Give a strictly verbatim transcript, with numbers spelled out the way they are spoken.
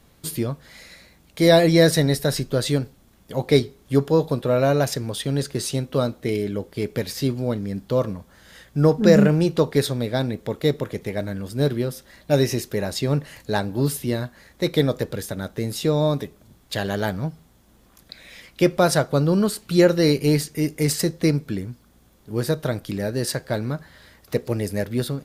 ¿Qué harías en esta situación? Ok, yo puedo controlar las emociones que siento ante lo que percibo en mi entorno. No uh-huh. permito que eso me gane. ¿Por qué? Porque te ganan los nervios, la desesperación, la angustia, de que no te prestan atención, de chalala, ¿no? ¿Qué pasa? Cuando uno pierde es, es, ese temple o esa tranquilidad, esa calma, te pones nervioso